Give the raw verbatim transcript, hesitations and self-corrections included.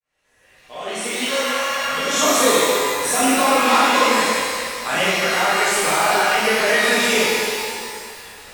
और इसी वर्षों से संतों और महंतों ने अनेक प्रकार के सुधार लाने के प्रयत्न किए,